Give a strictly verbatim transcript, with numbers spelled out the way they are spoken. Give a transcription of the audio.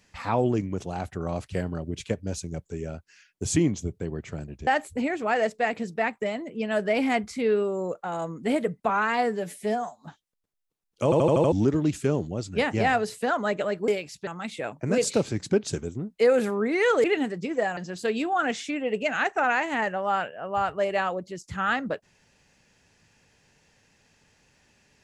howling with laughter off camera, which kept messing up the uh, the scenes that they were trying to do. That's here's why that's bad, because back then, you know, they had to um, they had to buy the film. Oh, oh, oh, literally film, wasn't it? Yeah, yeah, yeah, it was film, like like we expect on my show. And that we, stuff's expensive, isn't it? It was really, you didn't have to do that. And so, so you want to shoot it again. I thought I had a lot, a lot laid out with just time, but